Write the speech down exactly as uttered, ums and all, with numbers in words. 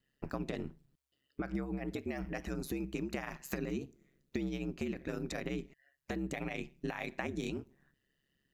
công trình. Mặc dù ngành chức năng đã thường xuyên kiểm tra, xử lý, tuy nhiên khi lực lượng rời đi, tình trạng này lại tái diễn.